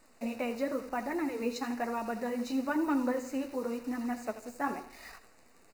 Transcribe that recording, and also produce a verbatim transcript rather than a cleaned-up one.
sanitiser ઉત્પાદન અને વેચાણ કરવા બદલ જીવન મંગલસિંહ પુરોહિત નામના શખ્સ સામે